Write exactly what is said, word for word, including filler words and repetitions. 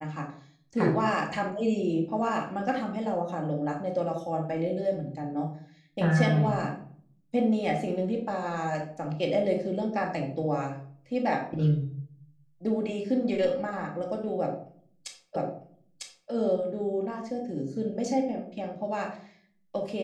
นะคะ ถคื่อะ ว่าทำได้ดี เพราะว่ามันก็ทำให้เราอะค่ะหลงรักในตัวละครไปเรื่อย ๆ เหมือนกันเนาะ อใชย่างเช่นว่า ่ Penny อะ สิ่งหนึ่งที่ปาสังเกตได้เลยคือเรื่องการแต่งตัวที่แบบ จริง ดูดีขึ้นเยอะมาก แล้วก็ดูแบบ แบบ เออ ดูน่าเชื่อถือขึ้น ไม่ใช่แพง เพียงเพราะว่า โอเค